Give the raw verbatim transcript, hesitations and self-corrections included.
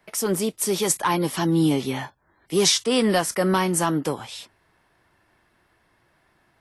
sechsundsiebzig ist eine Familie. Wir stehen das gemeinsam durch.